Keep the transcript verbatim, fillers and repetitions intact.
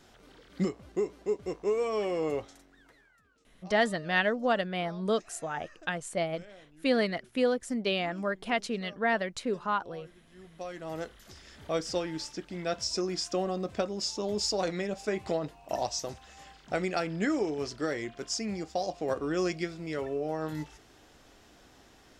Doesn't matter what a man looks like, I said, feeling that Felix and Dan were catching it rather too hotly. Why did you bite on it? I saw you sticking that silly stone on the pedestal, so I made a fake one. Awesome. I mean, I knew it was great, but seeing you fall for it really gives me a warm...